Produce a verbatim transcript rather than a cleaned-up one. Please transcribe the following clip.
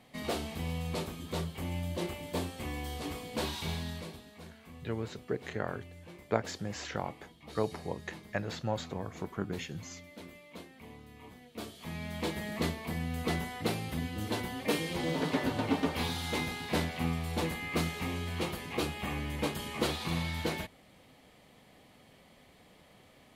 There was a brickyard, blacksmith shop, rope work, and a small store for provisions.